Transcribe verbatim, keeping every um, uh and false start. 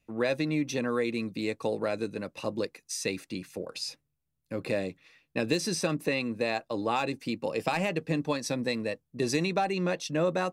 revenue-generating vehicle rather than a public safety force. Okay. Now, this is something that a lot of people, if I had to pinpoint something that, does anybody much know about